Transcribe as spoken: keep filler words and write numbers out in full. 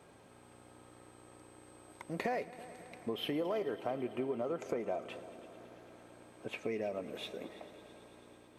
Okay, we'll see you later. Time to do another fade out. Let's fade out on this thing.